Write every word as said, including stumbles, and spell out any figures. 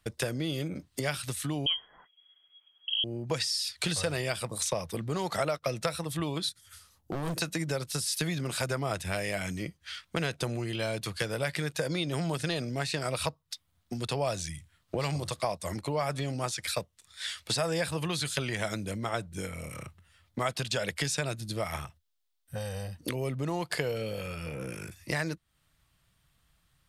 التأمين ياخذ فلوس وبس، كل سنة ياخذ أقساط. البنوك على الأقل تاخذ فلوس وأنت تقدر تستفيد من خدماتها، يعني من التمويلات وكذا. لكن التأمين هم اثنين ماشيين على خط متوازي ولا هم متقاطع، كل واحد فيهم ماسك خط، بس هذا ياخذ فلوس ويخليها عنده، ما عاد ما عاد ترجع لك، كل سنة تدفعها. والبنوك يعني